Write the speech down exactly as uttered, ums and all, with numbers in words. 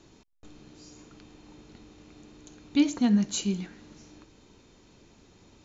песня на чиле